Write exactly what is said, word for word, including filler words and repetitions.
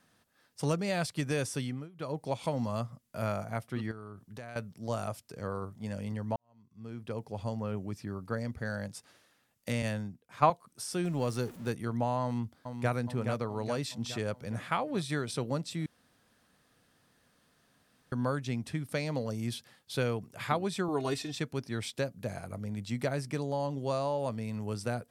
So let me ask you this. So you moved to Oklahoma uh, after your dad left, or, you know, and your mom moved to Oklahoma with your grandparents. And how soon was it that your mom got into another relationship? And how was your, so once you, you're merging two families, so how was your relationship with your stepdad? I mean, did you guys get along well? I mean, was that